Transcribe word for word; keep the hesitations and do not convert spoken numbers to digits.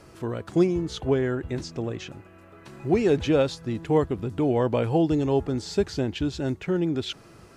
for a clean, square installation. We adjust the torque of the door by holding it open six inches and turning the screw.